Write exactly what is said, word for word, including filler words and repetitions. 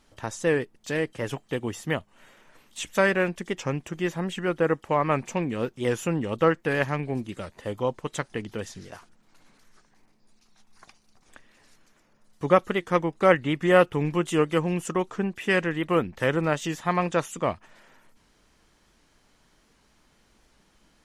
닷새째 계속되고 있으며 십사일에는 특히 전투기 삼십여 대를 포함한 총 육십팔 대의 항공기가 대거 포착되기도 했습니다. 북아프리카 국가 리비아 동부 지역의 홍수로 큰 피해를 입은 데르나시 사망자 수가